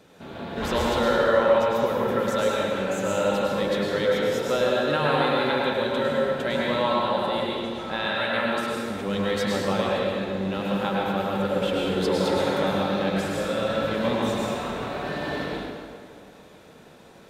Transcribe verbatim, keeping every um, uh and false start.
Results are always important for cycling. It's uh, what makes or breaks us. But you know, I mean, I had a good winter, trained well, healthy, and right now I'm just enjoying racing my bike. And you know, I'm having fun with it. I'm sure the results are going to come in the next uh, few months.